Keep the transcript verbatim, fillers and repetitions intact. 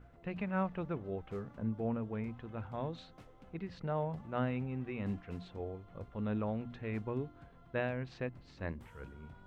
Taken out of the water and borne away to the house, it is now lying in the entrance hall upon a long table there set centrally.